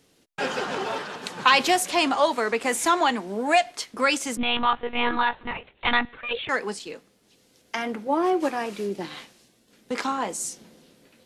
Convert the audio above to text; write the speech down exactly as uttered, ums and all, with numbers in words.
I just came over because someone ripped Grace's name off the van last night, and I'm pretty sure it was you. And why would I do that? Because